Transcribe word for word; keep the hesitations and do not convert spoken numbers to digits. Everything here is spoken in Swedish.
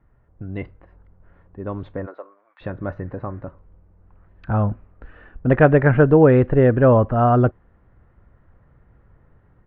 nytt. Det är de spelen som känns mest intressanta. Ja. Men det, kan, det kanske då är E tre bra att alla